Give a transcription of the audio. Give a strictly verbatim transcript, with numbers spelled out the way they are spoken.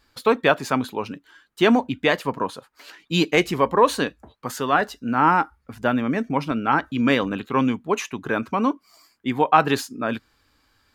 простой, пятый самый сложный. Тему и пять вопросов. И эти вопросы посылать на, в данный момент можно на email, на электронную почту Грентману. Его адрес на